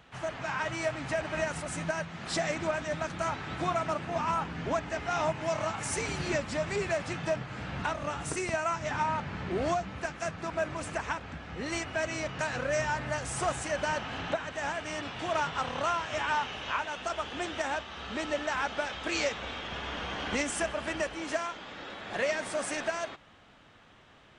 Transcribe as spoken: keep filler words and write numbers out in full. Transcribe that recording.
ضربة عالية من جانب ريال سوسيداد. شاهدوا هذه اللقطة، كرة مرفوعة والتفاهم والرأسية جميلة جدا، الرأسية رائعة والتقدم المستحق لفريق ريال سوسيداد بعد هذه الكرة الرائعة على طبق من ذهب من اللاعب برييت. اثنين صفر في النتيجة ريال سوسيداد.